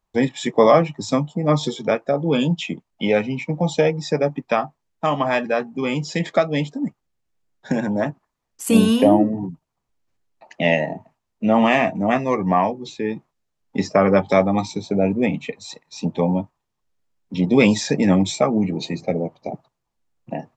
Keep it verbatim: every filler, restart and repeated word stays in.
doenças psicológicas são que nossa sociedade está doente e a gente não consegue se adaptar a uma realidade doente sem ficar doente também, né? Sim. Então, é, não é, não é normal você estar adaptado a uma sociedade doente. É sintoma de doença e não de saúde você estar adaptado, né?